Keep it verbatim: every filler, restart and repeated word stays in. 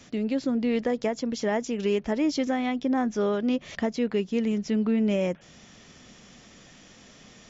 Dungu Sundu da Gachambashira Jigri, Tari Shuzan Yankinanzo, Ni Kachu Gilin Zungu ne.